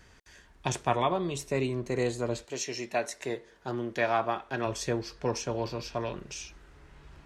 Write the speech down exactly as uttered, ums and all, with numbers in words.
Es parlava amb misteri i interès de les preciositats que amuntegava en els seus polsegosos salons.